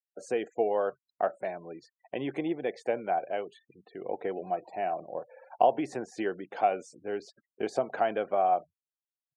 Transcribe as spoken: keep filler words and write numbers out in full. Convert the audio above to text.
say for our families. And you can even extend that out into, okay, well, my town, or I'll be sincere because there's there's some kind of uh,